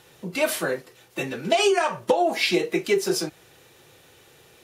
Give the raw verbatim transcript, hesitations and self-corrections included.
different than the made-up bullshit that gets us in